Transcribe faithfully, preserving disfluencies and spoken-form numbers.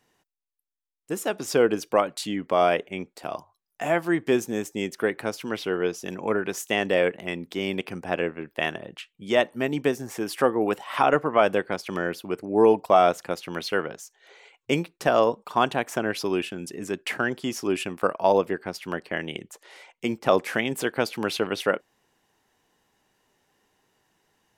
This episode is brought to you by Inktel. Every business needs great customer service in order to stand out and gain a competitive advantage. Yet many businesses struggle with how to provide their customers with world-class customer service. Inktel Contact Center Solutions is a turnkey solution for all of your customer care needs. Inktel trains their customer service reps